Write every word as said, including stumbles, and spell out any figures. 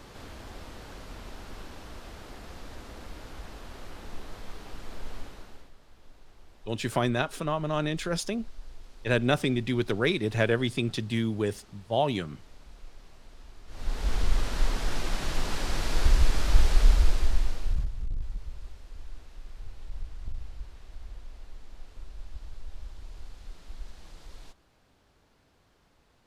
Don't you find that phenomenon interesting? It had nothing to do with the rate. It had everything to do with volume.